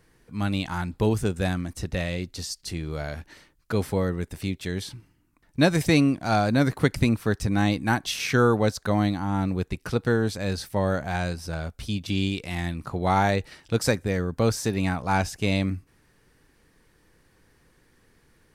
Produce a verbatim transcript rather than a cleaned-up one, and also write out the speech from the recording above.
money on both of them today just to uh, go forward with the futures. Another thing, uh, another quick thing for tonight, not sure what's going on with the Clippers as far as uh, P G and Kawhi. Looks like they were both sitting out last game.